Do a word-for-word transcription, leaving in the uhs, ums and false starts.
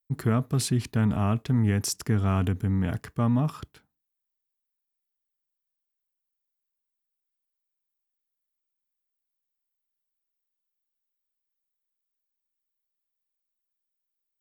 im Körper sich dein Atem jetzt gerade bemerkbar macht.